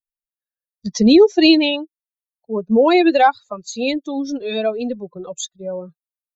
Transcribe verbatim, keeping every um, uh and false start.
De toanielferiening koe it moaie bedrach fan tsien tûzen euro yn de boeken opskriuwe.